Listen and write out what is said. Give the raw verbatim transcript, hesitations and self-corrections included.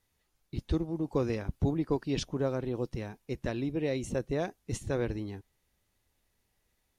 Iturburu-kodea publikoki eskuragarri egotea eta librea izatea ez da berdina.